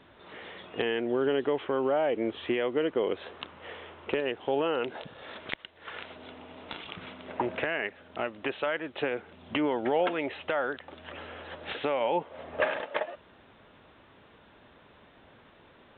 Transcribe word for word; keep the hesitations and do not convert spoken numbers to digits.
and we're going to go for a ride and see how good it goes. Okay, hold on. Okay, I've decided to do a rolling start, so